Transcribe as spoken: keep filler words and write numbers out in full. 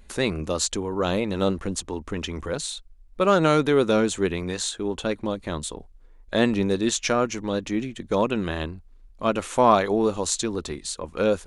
thing thus to arraign an unprincipled printing press, but I know there are those reading this who will take my counsel, and in the discharge of my duty to God and man, I defy all the hostilities of earth